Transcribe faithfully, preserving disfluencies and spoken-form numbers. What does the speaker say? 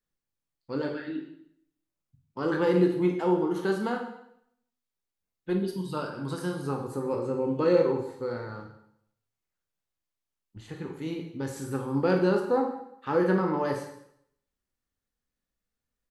اقول لك بقى إيه- اقول لك بقى إيه اللي طويل قوي ملوش لازمه. فيلم اسمه ز- مسلسل ذا فامباير اوف، مش فاكر اوف ايه، بس ذا فامباير ده يا اسطى حوالي ثمان مواسم.